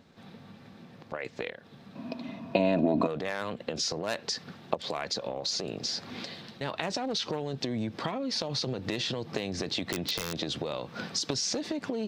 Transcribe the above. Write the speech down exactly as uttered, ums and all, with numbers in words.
right there. And we'll go down and select apply to all scenes. Now, as I was scrolling through, you probably saw some additional things that you can change as well. Specifically,